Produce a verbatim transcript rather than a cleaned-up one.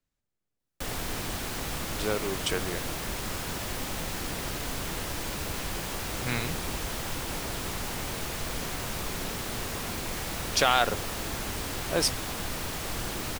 जरूर, चलिए। हम्म। चार। बस।